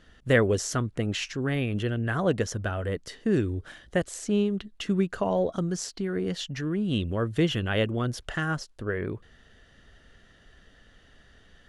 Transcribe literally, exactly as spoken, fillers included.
There was something strange and analogous about it, too, that seemed to recall a mysterious dream or vision I had once passed through.